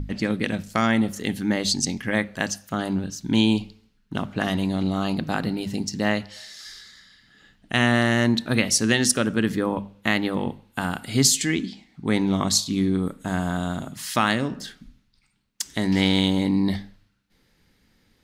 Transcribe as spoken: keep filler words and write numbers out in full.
But you'll get a fine if the information is incorrect. That's fine with me. Not planning on lying about anything today. And okay, so then it's got a bit of your annual uh, history, when last you uh, filed. And then